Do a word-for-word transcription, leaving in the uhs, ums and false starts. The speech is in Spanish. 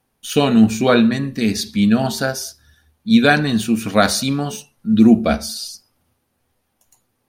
Son usualmente espinosas y dan en sus racimos drupas.